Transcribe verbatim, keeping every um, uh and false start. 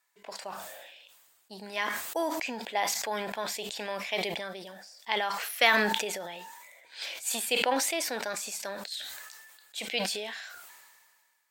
pour toi. Il n'y a aucune place pour une pensée qui manquerait de bienveillance. Alors ferme tes oreilles. Si ces pensées sont insistantes, tu peux dire